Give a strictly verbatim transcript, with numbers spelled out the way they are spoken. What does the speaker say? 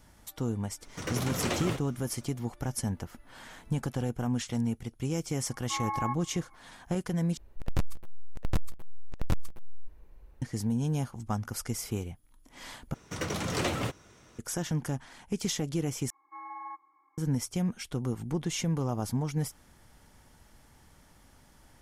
стоимость с двадцати до двадцати двух процентов. Некоторые промышленные предприятия сокращают рабочих, а экономических изменениях в банковской сфере. Сашенко, эти шаги российской связаны с тем, чтобы в будущем была возможность